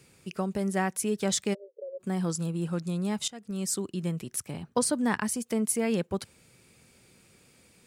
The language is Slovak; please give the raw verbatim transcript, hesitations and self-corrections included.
Kompenzácie ťažkého zdravotného znevýhodnenia však nie sú identické. Osobná asistencia je pod